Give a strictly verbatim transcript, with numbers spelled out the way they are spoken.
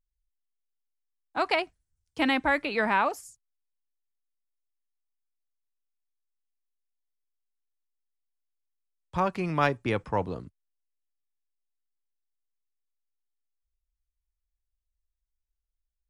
Okay. Can I park at your house? Parking might be a problem.